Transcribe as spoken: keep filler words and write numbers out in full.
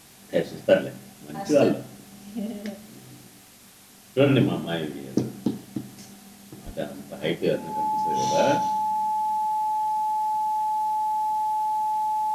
ఇస్తారులే మంచి వాళ్ళు చూడండి మా అమ్మాయి అంత హైట్ కనిపిస్తుంది కదా